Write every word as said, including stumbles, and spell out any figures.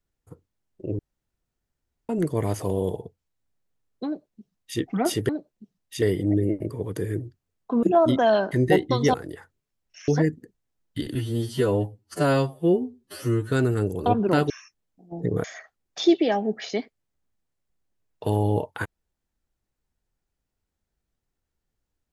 오한 거라서 응? 집, 그래? 집에 응? 있는 거거든. 그럼 근데, 이, 필요한데 근데 어떤 이게 아니야. 오해, 사람 이, 이게 없다고 불가능한 건 사람들 없다고 없어? 어. 생각. 팁이야 혹시? 어,